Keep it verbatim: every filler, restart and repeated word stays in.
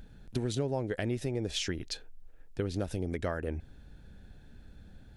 There was no longer anything in the street. There was nothing in the garden.